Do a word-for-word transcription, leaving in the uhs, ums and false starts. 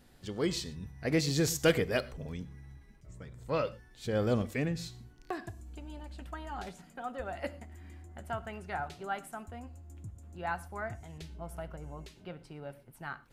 situation. I guess you're just stuck at that point. It's like, fuck. Should I let him finish? Give me an extra twenty dollars and I'll do it. That's how things go. You like something, you ask for it, and most likely we'll give it to you if it's not